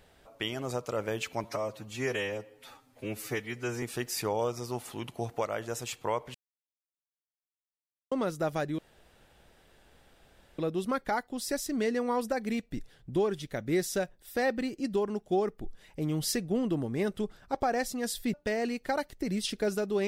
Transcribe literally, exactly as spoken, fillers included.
apenas através de contato direto com feridas infecciosas ou fluidos corporais dessas próprias. Sintomas da varíola dos macacos se assemelham aos da gripe: dor de cabeça, febre e dor no corpo. Em um segundo momento, aparecem as feridas de pele características da doença.